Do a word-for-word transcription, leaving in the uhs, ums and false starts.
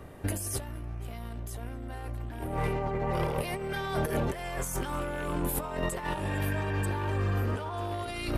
'Cause I can't turn back now. You know that there's no room for doubt. No, we